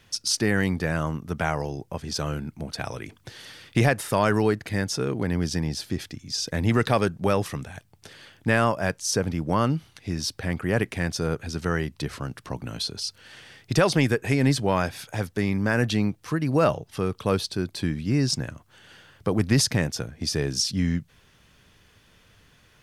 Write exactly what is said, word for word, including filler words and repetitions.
staring down the barrel of his own mortality. He had thyroid cancer when he was in his fifties, and he recovered well from that. Now, at seventy-one, his pancreatic cancer has a very different prognosis. He tells me that he and his wife have been managing pretty well for close to two years now. But with this cancer, he says, you